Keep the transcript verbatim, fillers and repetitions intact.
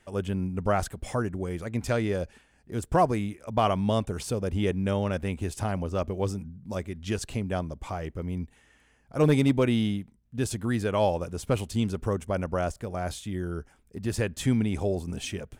and Nebraska parted ways. I can tell you it was probably about a month or so that he had known, I think, his time was up. It wasn't like it just came down the pipe. I mean, I don't think anybody disagrees at all that the special teams approach by Nebraska last year, it just had too many holes in the ship.